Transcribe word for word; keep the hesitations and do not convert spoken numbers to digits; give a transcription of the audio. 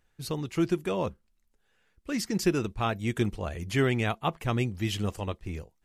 on the truth of God. Please consider the part you can play during our upcoming Vision-a-thon appeal.